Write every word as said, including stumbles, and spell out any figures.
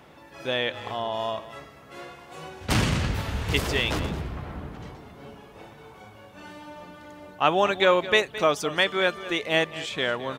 They are hitting. I want to go a bit closer, maybe at the edge here. We're